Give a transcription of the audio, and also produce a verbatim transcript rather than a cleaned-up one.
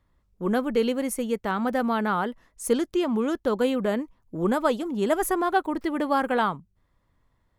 உணவு டெலிவரி செய்ய தாமதமானால், செலுத்திய முழுத் தொகையுடன், உணவையும் இலவசமாக கொடுத்து விடுவார்களாம்